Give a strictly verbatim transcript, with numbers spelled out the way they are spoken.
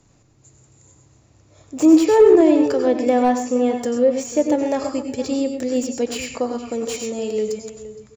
Да ничего новенького для вас нету, вы все там нахуй перееблись, бочкова конченые люди.